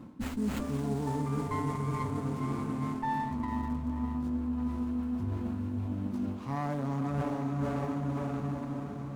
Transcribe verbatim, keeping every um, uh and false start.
High on